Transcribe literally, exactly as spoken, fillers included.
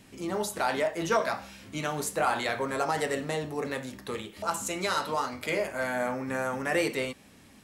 in Australia e gioca in Australia con la maglia del Melbourne Victory. Ha segnato anche eh, un, una rete